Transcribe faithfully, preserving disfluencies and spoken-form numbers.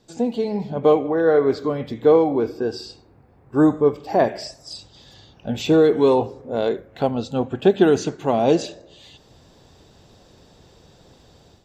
Thinking about where I was going to go with this group of texts. I'm sure it will uh, come as no particular surprise